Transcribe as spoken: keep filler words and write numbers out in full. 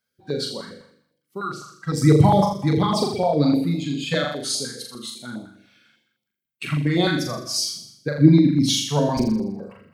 this way. First, because the Apostle, the Apostle Paul in Ephesians chapter six, verse ten, commands us that we need to be strong in the Lord.